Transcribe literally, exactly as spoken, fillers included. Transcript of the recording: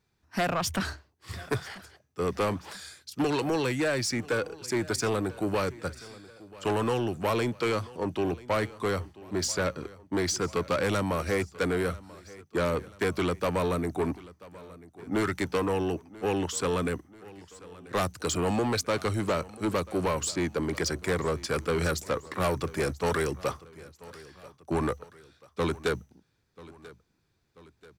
herrasta. tota, mulle, mulle jäi siitä, siitä sellainen kuva, että sulla on ollut valintoja, on tullut paikkoja, missä, missä tota elämä on heittänyt ja, ja tietyllä tavalla niin kun nyrkit on ollut, ollut sellainen ratkaisu. On mun mielestä aika hyvä, hyvä kuvaus siitä, minkä sä kerroit sieltä yhdestä Rautatien torilta, kun te olitte,